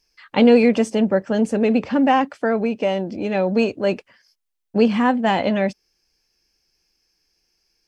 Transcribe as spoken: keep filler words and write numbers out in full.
I know you're just in Brooklyn, so maybe come back for a weekend. You know, we like, we have that in our